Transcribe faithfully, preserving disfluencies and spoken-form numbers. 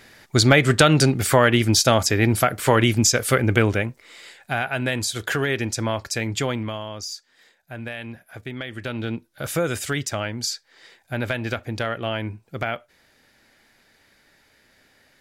was made redundant before I'd even started. In fact, before I'd even set foot in the building, uh, and then sort of careered into marketing, joined Mars, and then have been made redundant a further three times, and have ended up in Direct Line about